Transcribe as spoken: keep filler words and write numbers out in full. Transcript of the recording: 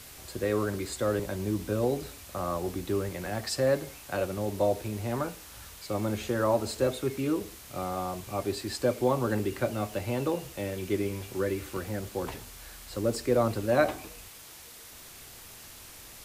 Today we're going to be starting a new build. Uh, we'll be doing an axe head out of an old ball peen hammer. So I'm going to share all the steps with you. Um, obviously step one, we're going to be cutting off the handle and getting ready for hand forging. So let's get on to that.